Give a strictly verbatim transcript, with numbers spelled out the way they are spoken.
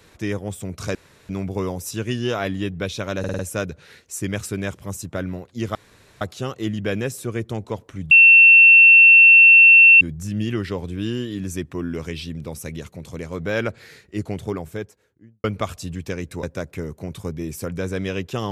Téhéran sont très nombreux en Syrie, alliés de Bachar el-Assad. Ces mercenaires principalement irakiens et libanais seraient encore plus de dix mille aujourd'hui. Ils épaulent le régime dans sa guerre contre les rebelles et contrôlent en fait une bonne partie du territoire. Attaque contre des soldats américains